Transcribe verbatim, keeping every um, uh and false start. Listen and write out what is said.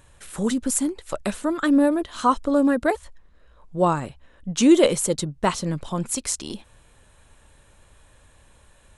Forty percent for Ephraim, I murmured, half below my breath. Why, Judah is said to batten upon sixty.